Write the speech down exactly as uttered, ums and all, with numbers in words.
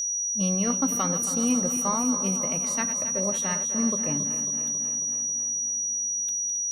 Yn njoggen fan de tsien gefallen is de eksakte oarsaak ûnbekend.